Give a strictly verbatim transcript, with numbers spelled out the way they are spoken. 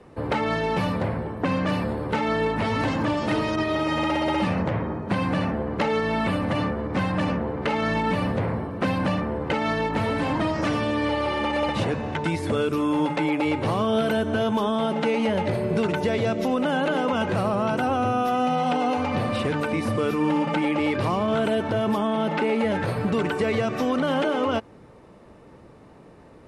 ಶಕ್ತಿ ಸ್ವರೂಪಿಣಿ ಭಾರತ ಮಾತೆಯ ದುರ್ಜಯ ಪುನರವತಾರ. ಶಕ್ತಿ ಸ್ವರೂಪಿಣಿ ಭಾರತ ಮಾತೆಯ ದುರ್ಜಯ ಪುನರವತಾರ.